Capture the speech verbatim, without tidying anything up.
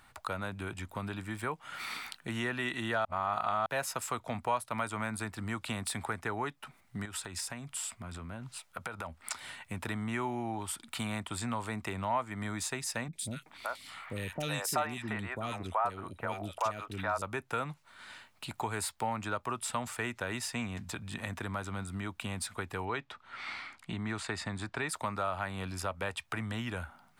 época, né, de, de quando ele viveu. E, ele, e a, a, a peça foi composta mais ou menos entre mil quinhentos e cinquenta e oito e mil e seiscentos, mais ou menos. Ah, perdão, entre mil quinhentos e noventa e nove e mil e seiscentos. Né? É, está é, inserido, tá inserido num quadro, num quadro que é o quadro, quadro do Teatro Elizabetano, que corresponde da produção feita aí sim, entre mais ou menos mil quinhentos e cinquenta e oito e mil seiscentos e três, quando a Rainha Elizabeth I